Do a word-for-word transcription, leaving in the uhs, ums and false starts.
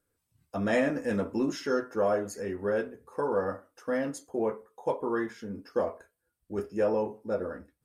A man in a blue shirt drives a red Cura Transport Corporation truck with yellow lettering.